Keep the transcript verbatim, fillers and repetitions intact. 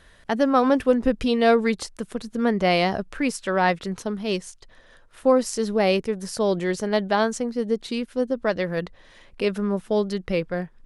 At the moment when Peppino reached the foot of the Mandea, a priest arrived in some haste, forced his way through the soldiers, and advancing to the chief of the Brotherhood, gave him a folded paper.